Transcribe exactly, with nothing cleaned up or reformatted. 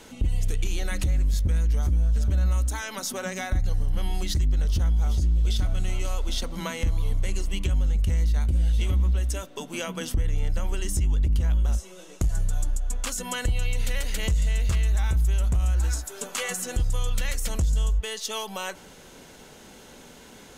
Still eating, I can't even spell drop. It's been a long time, I swear to God, I can remember we sleep in a trap house. We shop in New York, we shop in Miami, in Vegas, we gambling cash out. These rappers play tough, but we always ready and don't really see what the cap about. Put some money on your head, head, head, head, I feel heartless. Gas in the Rolex on the snow, bitch, hold my